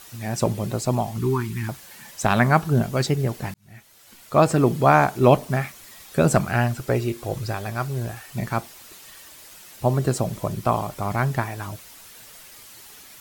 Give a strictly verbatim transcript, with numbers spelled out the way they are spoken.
นะส่งผลต่อสมองด้วยนะครับสารระงับเหงื่อก็เช่นเดียวกันนะก็สรุปว่าลดนะเครื่องสำอางสเปรย์ฉีดผมสารระงับเหงื่อนะครับเพราะมันจะส่งผลต่อต่อร่างกายเรา